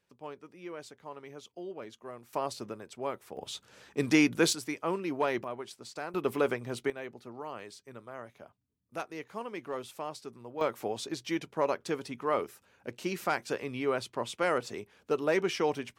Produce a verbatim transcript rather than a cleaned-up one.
The point that the U S economy has always grown faster than its workforce. Indeed, this is the only way by which the standard of living has been able to rise in America. That the economy grows faster than the workforce is due to productivity growth, a key factor in U S prosperity that labor shortage